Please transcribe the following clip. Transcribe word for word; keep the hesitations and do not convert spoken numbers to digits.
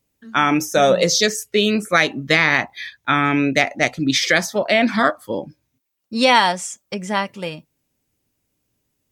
Um, so it's just things like that, um, that, that can be stressful and hurtful. Yes, exactly.